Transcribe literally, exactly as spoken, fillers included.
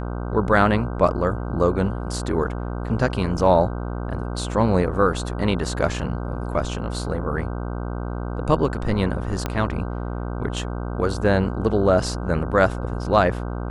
were Browning, Butler, Logan, and Stuart, Kentuckians all, and strongly averse to any discussion of the question of slavery. The public opinion of his county, which was then little less than the breath of his life,